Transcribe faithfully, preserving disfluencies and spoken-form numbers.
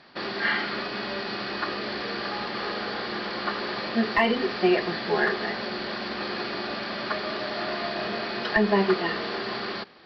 I didn't say it before, but I'm glad you asked.